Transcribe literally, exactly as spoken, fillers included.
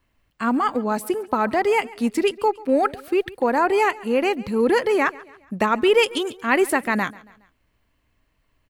ᱟᱢᱟᱜ washing powder ᱨᱮᱭᱟᱜ ᱠᱤᱪᱨᱤᱡ ᱠᱚ ᱯᱳᱸᱲ ᱯᱷᱤᱴ ᱠᱚᱨᱟᱣ ᱨᱮᱭᱟᱜ ᱮᱲᱮ ᱰᱷᱟᱹᱣᱨᱟᱹᱜ ᱨᱮᱭᱟᱜ ᱫᱟᱹᱵᱤ ᱨᱮ ᱤᱧ ᱟᱹᱲᱤᱥ ᱟᱠᱟᱱᱟ ᱾